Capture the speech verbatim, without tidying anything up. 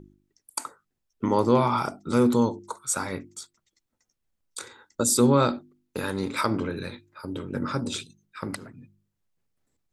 الموضوع لا يطاق ساعات. بس هو يعني الحمد لله، الحمد لله محدش ليه، الحمد لله.